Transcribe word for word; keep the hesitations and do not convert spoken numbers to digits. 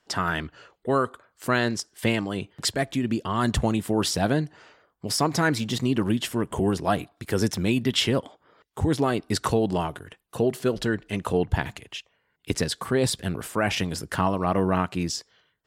time. Work, friends, family expect you to be on twenty-four seven. Well, sometimes you just need to reach for a Coors Light because it's made to chill. Coors Light is cold lagered, cold filtered, and cold packaged. It's as crisp and refreshing as the Colorado Rockies.